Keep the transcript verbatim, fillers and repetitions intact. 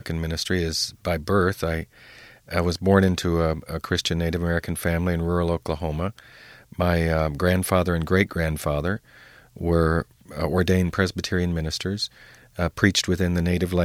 in ministry is by birth. I, I was born into a, a Christian Native American family in rural Oklahoma. My uh, grandfather and great-grandfather were uh, ordained Presbyterian ministers, uh, preached within the native